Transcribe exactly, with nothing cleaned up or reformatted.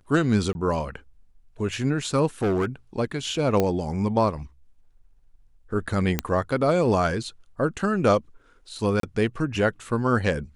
Grim is abroad, pushing herself forward like a shadow along the bottom. Her cunning crocodile eyes are turned up so that they project from her head.